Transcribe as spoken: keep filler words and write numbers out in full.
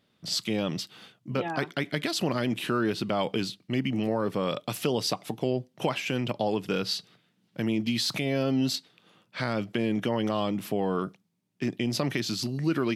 scams. But yeah. I, I guess what I'm curious about is maybe more of a, a philosophical question to all of this. I mean, these scams have been going on for, in, in some cases, literally